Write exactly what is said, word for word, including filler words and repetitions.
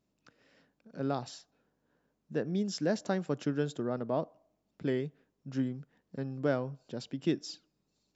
alas that means less time for children to run about play dream and well just be kids